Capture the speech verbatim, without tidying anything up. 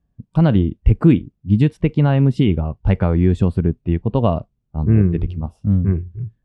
かなりテクい技術的な エムシー が大会を優勝するっていうことがあの、うん、出てきます、うんうん